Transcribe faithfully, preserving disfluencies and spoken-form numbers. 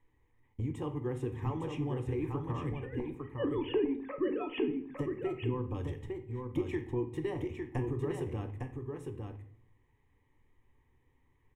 You tell Progressive how much you want to pay for car that fit your budget. Get your quote today at progressive dot at progressive dot